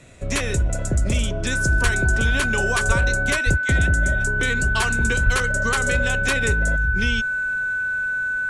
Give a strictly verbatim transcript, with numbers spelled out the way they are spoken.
Did need this Franklin, you know I gotta get it. Been on the earth, gramming, I did it. Need